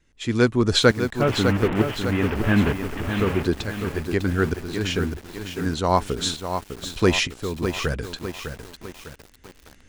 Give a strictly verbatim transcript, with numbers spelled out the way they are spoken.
She lived with a second cousin, but wished to be independent, so the detective had given her the position in his office, a place she filled with credit.